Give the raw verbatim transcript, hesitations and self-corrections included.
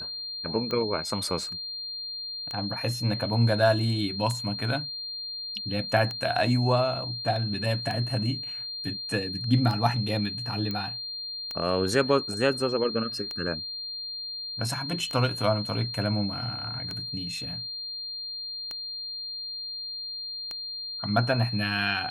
كابونجا وعصام صاصا. انا بحس ان كابونجا ده ليه بصمه كده، اللي هي بتاعت ايوه وبتاع البدايه بتاعتها دي، بت... بتجيب مع الواحد جامد، بتعلي معاه. اه وزياد بر- زياد زازا برضه نفس الكلام. بس ما حبيتش طريقته، يعني طريقه كلامه ما عجبتنيش يعني. عامه احنا